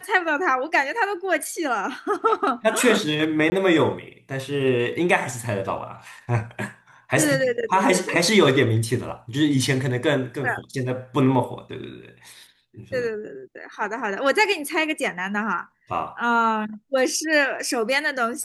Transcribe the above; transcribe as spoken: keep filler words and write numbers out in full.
猜不到他，我感觉他都过气了。他确实没那么有名，但是应该还是猜得到吧？还是对对对他还是还对对对是有一点名气的啦，就是以前可能更更火，对现在不那么火。对对对，你说的对对对对对，好的好的，我再给你猜一个简单的哈。好，嗯，我是手边的东西。